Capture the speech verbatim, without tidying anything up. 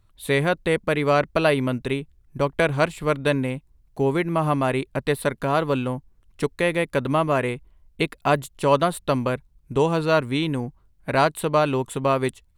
ਸਿਹਤ ਤੇ ਪਰਿਵਾਰ ਭਲਾਈ ਮੰਤਰੀ ਡਾਕਟਰ ਹਰਸ਼ ਵਰਧਨ ਨੇ ਕੋਵਿਡ ਮਹਾਮਾਰੀ ਅਤੇ ਸਰਕਾਰ ਵੱਲੋਂ ਚੁੱਕੇ ਗਏ ਕਦਮਾਂ ਬਾਰੇ ਇੱਕ ਅੱਜ ਚੌਦਾਂ ਸਤੰਬਰ ਦੋ ਹਜ਼ਾਰ ਵੀਹ ਨੂੰ ਰਾਜ ਸਭਾ ਲੋਕ ਸਭਾ ਵਿੱਚ